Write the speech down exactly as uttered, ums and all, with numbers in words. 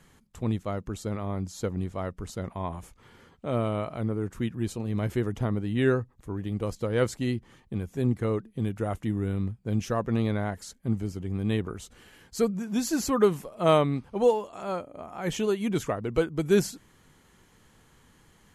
twenty-five percent on, seventy-five percent off. Uh, another tweet recently, my favorite time of the year for reading Dostoevsky, in a thin coat, in a drafty room, then sharpening an axe and visiting the neighbors. So th- this is sort of, um, well, uh, I should let you describe it, but but this